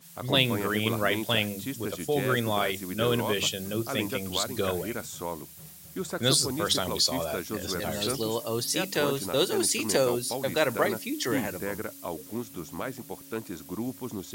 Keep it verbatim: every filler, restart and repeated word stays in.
playing green, right? Playing with a full green light, no inhibition, no thinking, just going. And this is the first time we saw that. Yes, and those little ositos, those ositos have got a bright future ahead of them.